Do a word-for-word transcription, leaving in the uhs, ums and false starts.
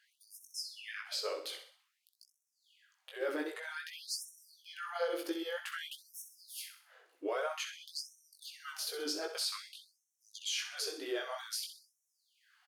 episode. Do you have any good ideas for the leader ride of the year twenty twenty? Why don't you just comments to this episode? Just shoot us a D M on Instagram.